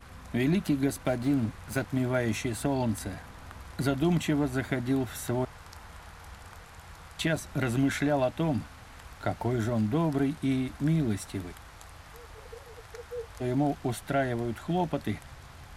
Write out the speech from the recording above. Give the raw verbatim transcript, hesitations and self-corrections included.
Великий господин, затмевающий солнце, задумчиво заходил в свой час, размышлял о том, какой же он добрый и милостивый, что ему устраивают хлопоты,